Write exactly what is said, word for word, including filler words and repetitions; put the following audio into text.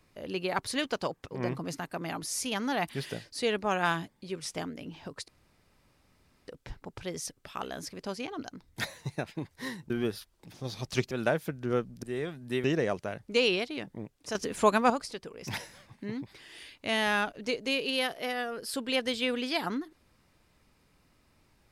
ligger i absoluta topp och mm. den kommer vi snacka mer om senare. Just det. Så är det bara julstämning högst upp på prispallen. Ska vi ta oss igenom den? Du har tryckt väl därför du, det, det blir det allt där. Det är det ju. Mm. Så att frågan var högst retorisk. Mm. Eh, det, det är, eh, så blev det jul igen.